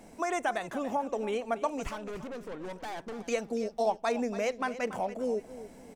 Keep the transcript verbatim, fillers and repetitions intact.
ไม่ได้จะแบ่งครึ่งห้องตรงนี้มันต้องมีทางเดินที่เป็นส่วนรวมแต่ตรงเตียงกูออกไปหนึ่งเมตรมันเป็นของกู